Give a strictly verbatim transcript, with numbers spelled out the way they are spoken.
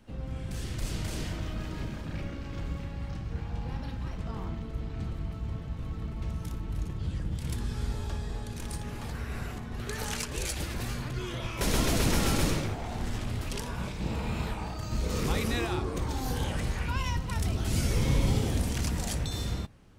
Lighten it up.